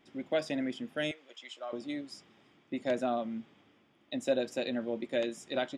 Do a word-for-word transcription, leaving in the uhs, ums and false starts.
request animation frame, which you should always use, because um, instead of set interval, because it actually